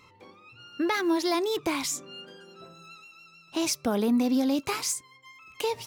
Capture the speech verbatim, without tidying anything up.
¡Vamos, lanitas! ¿Es polen de violetas? ¡Qué